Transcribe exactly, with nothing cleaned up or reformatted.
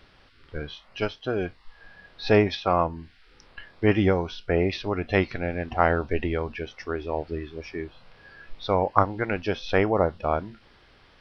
this, just to save some video space. It would have taken an entire video just to resolve these issues. So I'm going to just say what I've done.